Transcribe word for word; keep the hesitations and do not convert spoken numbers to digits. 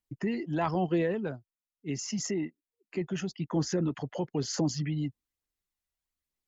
la rend réelle. Et si c'est quelque chose qui concerne notre propre sensibilité,